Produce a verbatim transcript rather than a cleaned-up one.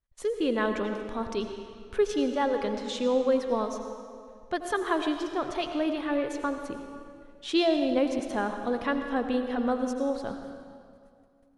Cynthia now joined the party, pretty and elegant as she always was, but somehow she did not take Lady Harriet's fancy. She only noticed her on account of her being her mother's daughter.